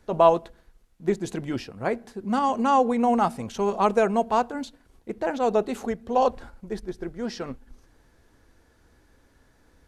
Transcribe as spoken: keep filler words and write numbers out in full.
about this distribution, right? Now, now we know nothing. So are there no patterns? It turns out that if we plot this distribution